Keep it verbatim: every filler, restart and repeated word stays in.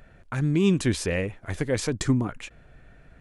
I mean to say, I think I said too much.